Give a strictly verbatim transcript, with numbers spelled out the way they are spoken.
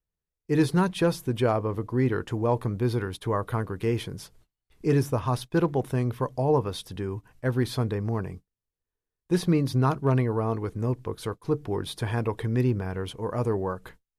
It is not just the job of a greeter to welcome visitors to our congregations. It is the hospitable thing for all of us to do every Sunday morning. This means not running around with notebooks or clipboards to handle committee matters or other work.